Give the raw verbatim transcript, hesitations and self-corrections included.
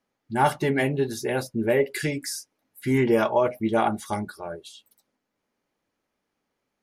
Nach dem Ende des Ersten Weltkriegs fiel der Ort wieder an Frankreich.